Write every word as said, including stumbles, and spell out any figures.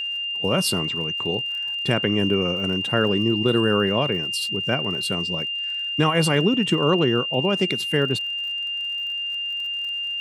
Well, that sounds really cool. Tapping into a, an entirely new literary audience with that one, it sounds like. Now, as I alluded to earlier, although I think it's fair to